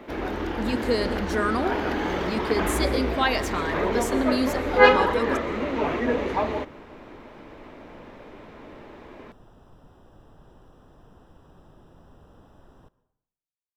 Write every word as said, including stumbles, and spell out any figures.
You could journal, you could sit in quiet time, or listen to music, while focusing.